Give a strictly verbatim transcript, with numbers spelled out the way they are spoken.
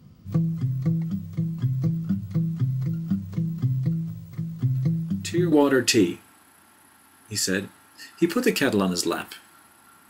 "To your water tea," he said. He put the kettle on his lap.